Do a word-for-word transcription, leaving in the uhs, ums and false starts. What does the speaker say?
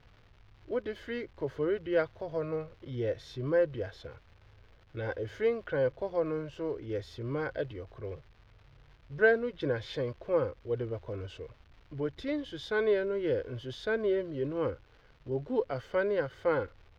Wode free Koforidua kɔ hɔ no yɛ sima aduasa, na efiri Nkran kɔ hɔ no nso yɛ sima aduokron. Brɛ no gyina hyɛn ko a wode bɛkɔ no so. Boti nsusane no yɛ nsusane mmienu a wogu afa ne afa